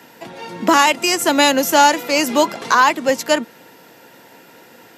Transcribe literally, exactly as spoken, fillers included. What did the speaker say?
भारतीय समय अनुसार फेसबुक आठ बजकर